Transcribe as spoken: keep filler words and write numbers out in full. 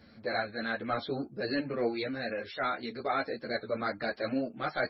ደራዘና አድማሱ በዘንድሮው የመኸር እርሻ የግብአት እጥረት በማጋጠሙ ማሳ